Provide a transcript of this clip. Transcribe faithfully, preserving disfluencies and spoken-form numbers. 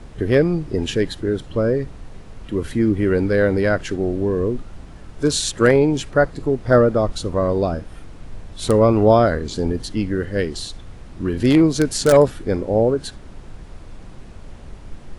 To him, in Shakespeare's play, to a few here and there in the actual world, this strange practical paradox of our life, so unwise in its eager haste, reveals itself in all its